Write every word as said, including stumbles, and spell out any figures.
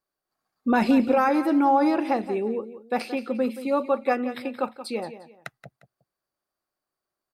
Mae hi braidd yn oer heddiw, felly gobeithio bod gennych chi gotiau.